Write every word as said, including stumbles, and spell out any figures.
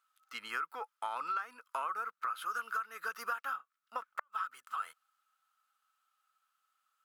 तिनीहरूको online order प्रशोधन गर्ने गतिबाट म प्रभावित भएँ।